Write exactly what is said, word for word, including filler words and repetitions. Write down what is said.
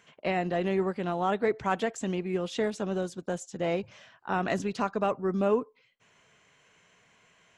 And I know you're working on a lot of great projects, and maybe you'll share some of those with us today um, as we talk about remote